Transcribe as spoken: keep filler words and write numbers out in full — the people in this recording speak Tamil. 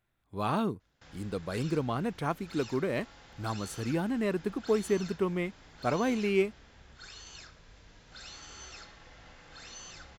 வாவ்! இந்த பயங்கரமான டிராஃபிக்ல கூட நாம சரியான நேரத்துக்கு போய் சேர்ந்துட்டோமே, பரவாயில்லையே!